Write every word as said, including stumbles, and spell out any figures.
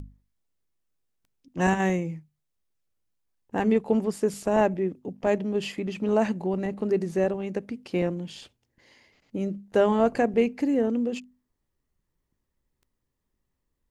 Ai, amigo, como você sabe, o pai dos meus filhos me largou, né, quando eles eram ainda pequenos. Então eu acabei criando meus.